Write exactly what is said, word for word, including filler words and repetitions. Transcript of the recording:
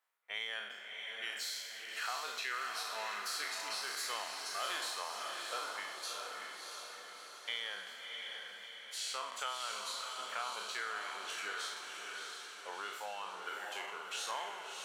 and it's commentaries on sixty-six songs, not his songs, other people's songs. And sometimes the commentary was just a riff on the particular song.